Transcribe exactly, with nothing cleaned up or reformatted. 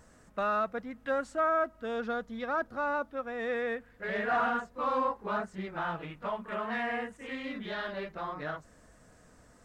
Pa petite sotte, je t'y rattraperai. Hélas, pourquoi si Marie tombe que l'on est si bien étant garçon?